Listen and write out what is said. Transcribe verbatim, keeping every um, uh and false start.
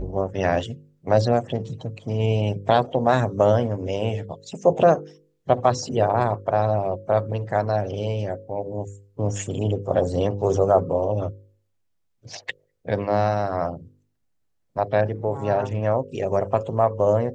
uma viagem, mas eu acredito que para tomar banho mesmo, se for para para passear, para para brincar na areia com algum um filho, por exemplo, ou jogar bola, é na, na praia de Boa Ah, Viagem é ok. Agora, para tomar banho,